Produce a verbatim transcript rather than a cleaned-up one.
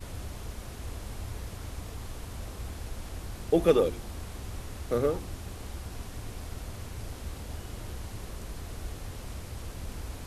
O kadar. Hı hı.